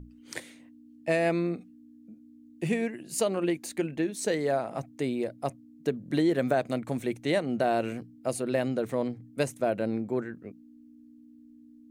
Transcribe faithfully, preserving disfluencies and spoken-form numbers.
Um, hur sannolikt skulle du säga att det, att det blir en väpnad konflikt igen där alltså länder från västvärlden går